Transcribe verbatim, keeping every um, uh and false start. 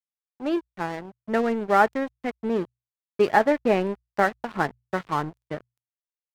Meantime, knowing Roger's technique, the other gangs start the hunt for Han's ship.